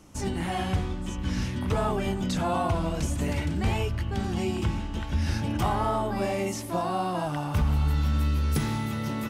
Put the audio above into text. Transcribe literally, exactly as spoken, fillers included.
and hands, growing tall as they make believe and always fall.